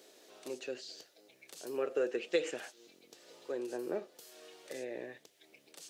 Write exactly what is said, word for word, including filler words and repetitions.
muchos han muerto de tristeza, cuentan, ¿no? Eh,